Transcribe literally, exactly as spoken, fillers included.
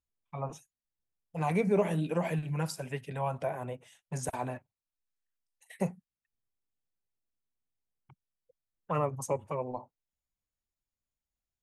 خلاص. انا عاجبني روح ال- روح المنافسه اللي فيك، اللي هو انت يعني مش زعلان. انا اتبسطت والله.